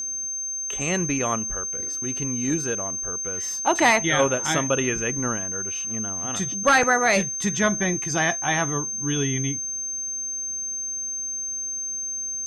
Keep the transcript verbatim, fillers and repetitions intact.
can be on purpose. We can use it on purpose. Okay. To show yeah, that somebody I, is ignorant or to, you know, I don't to, know. Right, right, right. To, to jump in, because I, I have a really unique